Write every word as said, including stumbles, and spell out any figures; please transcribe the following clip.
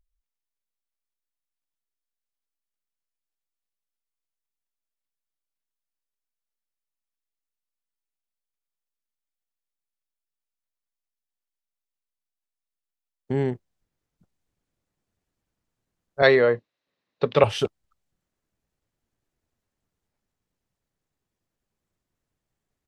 امم. ايوه ايوه. انت بترشح؟